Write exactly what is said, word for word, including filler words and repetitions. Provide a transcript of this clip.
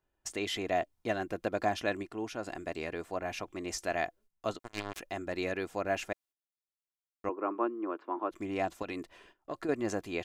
Tésére, jelentette be Kásler Miklós, az emberi erőforrások minisztere. Az uniós emberi erőforrás programban nyolcvanhat milliárd forint, a környezeti és